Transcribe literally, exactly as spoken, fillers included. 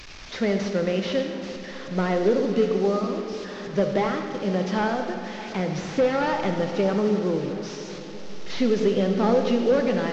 Transformation, My Little Big World, The Bat in a Tub, and Sarah and the Family Rules. She was the anthology organizer